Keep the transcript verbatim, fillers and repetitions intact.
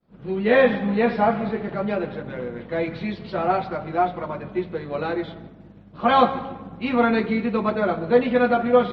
Δουλειές, δουλειές άρχισε και καμιά δεν ξεπέρευε. Καϊξής, ψαράς, σταφιδάς, πραγματευτής, περιβολάρης. Χρεώθηκε. Ήβρανε και τον πατέρα μου. Δεν είχε να τα πληρώσει.